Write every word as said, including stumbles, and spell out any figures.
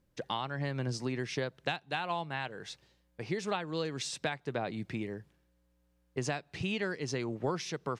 to honor him in his leadership. That, that all matters. But here's what I really respect about you, Peter, is that Peter is a worshiper